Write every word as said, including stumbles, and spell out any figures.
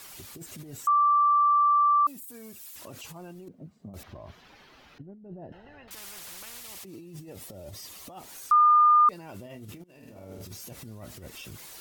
If this could be a new food or trying a new exercise class. Remember that new endeavours may not be easy at first, but getting out there and giving it a go is a step in the right direction.